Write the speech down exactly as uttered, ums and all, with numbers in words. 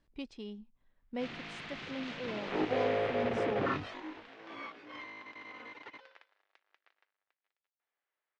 Pity, make its stifling ear fall from the sword.